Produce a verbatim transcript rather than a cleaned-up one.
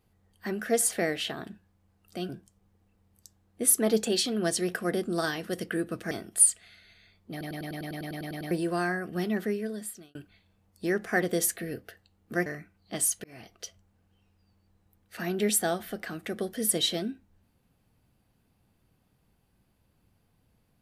I'm Chris Farashon. Thank you. This meditation was recorded live with a group of participants. No, no, no, no, no, no, no, no, no, no. Wherever you are, whenever you're listening, you're part of this group, River as Spirit. Find yourself a comfortable position.